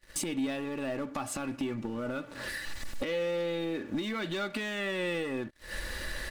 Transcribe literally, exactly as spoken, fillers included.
Sería el verdadero pasar tiempo, ¿verdad? Eh, digo yo que